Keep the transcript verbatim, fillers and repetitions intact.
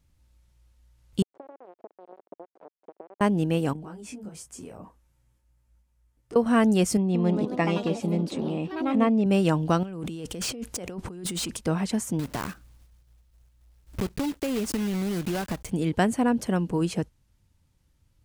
하나님의 영광이신 것이지요. 또한 예수님은 이 땅에 계시는 중에 하나님의 영광을 우리에게 실제로 보여주시기도 하셨습니다. 보통 때 예수님은 우리와 같은 일반 사람처럼 보이셨지만